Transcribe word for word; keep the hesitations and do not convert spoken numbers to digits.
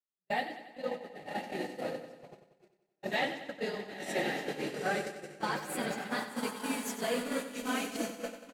That is the bill that the happiest votes for. And that is the bill that the Senate will be. Five Senator Hudson accused Labor of trying to